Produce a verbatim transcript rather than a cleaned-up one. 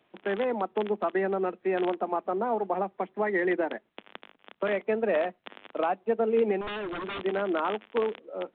ಮತ್ತೊಂದು ಸಭೆಯನ್ನು ನಡೆಸಿ ಅನ್ನುವಂಥ ಮಾತನ್ನ ಅವರು ಬಹಳ ಸ್ಪಷ್ಟವಾಗಿ ಹೇಳಿದ್ದಾರೆ. ಸೊ ಯಾಕೆಂದ್ರೆ ರಾಜ್ಯದಲ್ಲಿ ನಿನ್ನೆ ಒಂದು ದಿನ ನಾಲ್ಕು